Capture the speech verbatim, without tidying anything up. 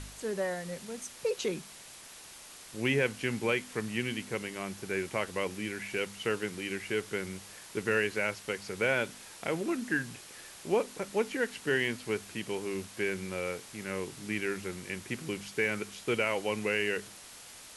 through there, and it was peachy. We have Jim Blake from Unity coming on today to talk about leadership, servant leadership, and the various aspects of that. I wondered, what what's your experience with people who've been, uh, you know, leaders and, and people who've stand stood out one way or